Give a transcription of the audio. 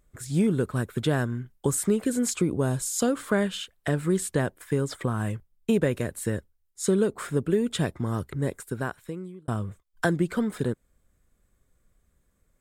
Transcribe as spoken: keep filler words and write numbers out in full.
You look like the gem. Or sneakers and streetwear so fresh, every step feels fly. eBay gets it. So look for the blue check mark next to that thing you love. And be confident.